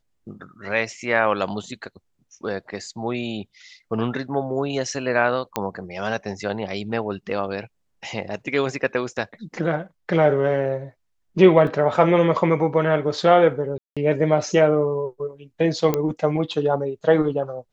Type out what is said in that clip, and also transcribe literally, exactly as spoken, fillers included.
recia o la música eh, que es muy, con un ritmo muy acelerado, como que me llama la atención y ahí me volteo a ver. ¿A ti qué música te gusta? Cla- claro, eh, yo igual, trabajando a lo mejor me puedo poner algo suave, pero si es demasiado intenso, me gusta mucho, ya me distraigo y ya no.